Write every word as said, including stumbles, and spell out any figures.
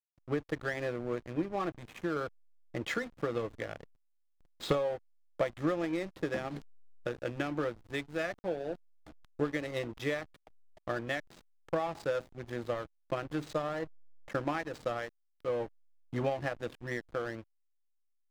with the grain of the wood, and we want to be sure and treat for those guys. So by drilling into them a, a number of zigzag holes, we're going to inject our next process, which is our fungicide, termiticide, so you won't have this reoccurring